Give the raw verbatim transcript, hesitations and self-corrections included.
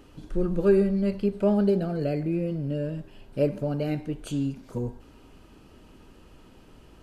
Poule brune qui pendait dans la lune, elle pondait un petit coq.